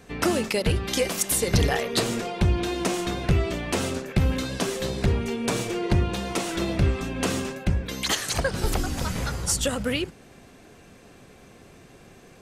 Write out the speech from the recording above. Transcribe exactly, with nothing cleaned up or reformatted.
Koikari Gift Satellite. Strawberry